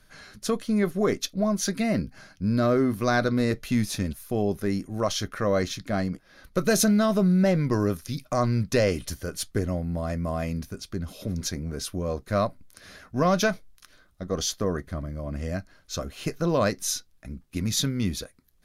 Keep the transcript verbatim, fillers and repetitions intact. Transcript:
Talking of which, once again, no Vladimir Putin for the Russia-Croatia game. But there's another member of the undead that's been on my mind, that's been haunting this World Cup. Raja, I've got a story coming on here, so hit the lights and give me some music.